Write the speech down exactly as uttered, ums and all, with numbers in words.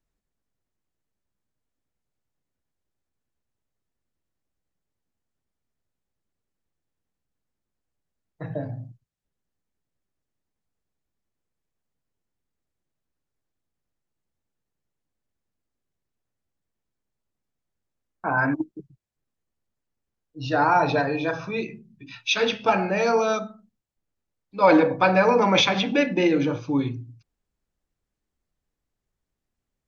Ah, já, já, eu já fui. Chá de panela. Olha, panela não, mas chá de bebê eu já fui.